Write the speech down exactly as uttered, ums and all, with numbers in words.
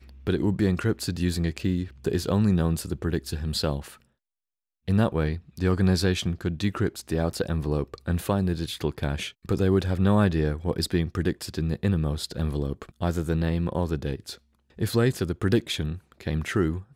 but it would be encrypted using a key that is only known to the predictor himself. In that way, the organization could decrypt the outer envelope and find the digital cache, but they would have no idea what is being predicted in the innermost envelope, either the name or the date. If later the prediction came true,